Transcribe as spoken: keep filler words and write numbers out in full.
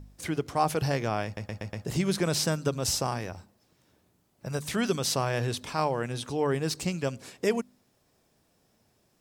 through the prophet Haggai that he was going to send the Messiah. And that through the Messiah, his power and his glory and his kingdom, it would